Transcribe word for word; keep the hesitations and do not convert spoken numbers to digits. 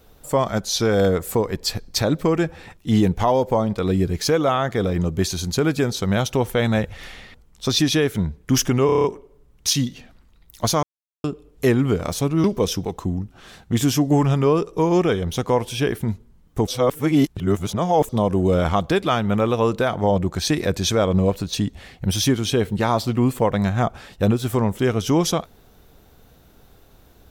for at uh, få et tal på det i en PowerPoint eller i et Excel-ark eller i noget Business Intelligence, som jeg er stor fan af. Så siger chefen, du skal nå ti, og så har du nået elleve, og så er du super, super cool. Hvis du super har nået otte, jamen, så går du til chefen på så fri løftes hårdt, når du uh, har deadline, men allerede der, hvor du kan se, at det er svært at nå op til ti, jamen, så siger du til chefen, jeg har også lidt udfordringer her, jeg er nødt til at få nogle flere ressourcer.